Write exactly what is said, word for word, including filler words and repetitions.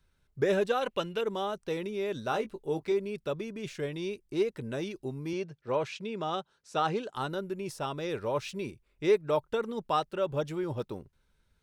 બે હજાર પંદરમાં, તેણીએ 'લાઇફ ઓકે'ની તબીબી શ્રેણી 'એક નઈ ઉમ્મીદ રોશની'માં સાહિલ આનંદની સામે રોશની, એક ડૉક્ટરનું પાત્ર ભજવ્યું હતું.